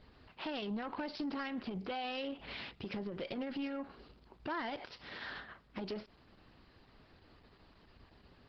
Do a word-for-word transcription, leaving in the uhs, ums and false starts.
Hey, no question time today because of the interview, but I just